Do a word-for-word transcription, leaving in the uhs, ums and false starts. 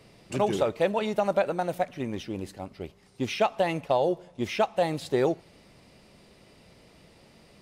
And also, Ken, what have you done about the manufacturing industry in this country? You've shut down coal, you've shut down steel.